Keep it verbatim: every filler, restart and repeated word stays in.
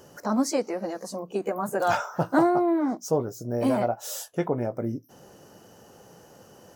楽しいというふうに私も聞いてますが。うん、そうですね。だから、えー、結構ね、やっぱり、